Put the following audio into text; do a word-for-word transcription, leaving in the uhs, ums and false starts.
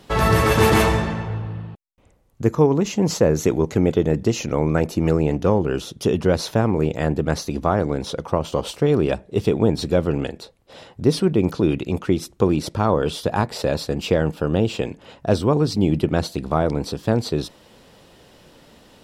The coalition says it will commit an additional ninety million dollars to address family and domestic violence across Australia if it wins government. This would include increased police powers to access and share information, as well as new domestic violence offences.